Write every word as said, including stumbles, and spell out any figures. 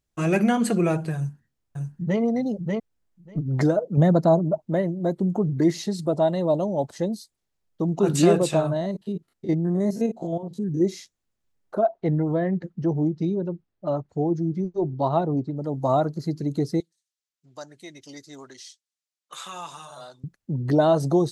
अलग नाम से बुलाते हैं? नहीं नहीं नहीं नहीं नहीं ग्ला- मैं बता मैं मैं तुमको डिशेस बताने वाला हूँ, ऑप्शंस। तुमको अच्छा ये अच्छा। बताना है कि इनमें से कौन सी डिश का इन्वेंट जो हुई थी, मतलब अ, खोज हुई थी, तो बाहर हुई थी, मतलब बाहर किसी तरीके से बन के निकली थी वो डिश। हाँ हाँ। ग्लासगो